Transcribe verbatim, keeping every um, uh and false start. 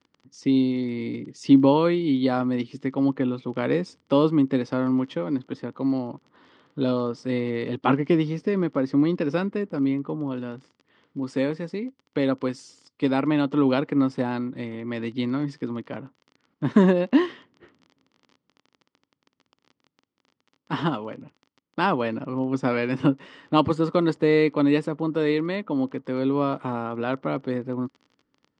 Sí, sí voy y ya me dijiste como que los lugares, todos me interesaron mucho, en especial como los, eh, el parque que dijiste me pareció muy interesante, también como los museos y así, pero pues quedarme en otro lugar que no sean eh, Medellín, ¿no? Es que es muy caro. Ah, bueno. Ah, bueno, vamos a ver. Entonces. No, pues entonces cuando esté, cuando ya esté a punto de irme, como que te vuelvo a, a hablar para pedirte.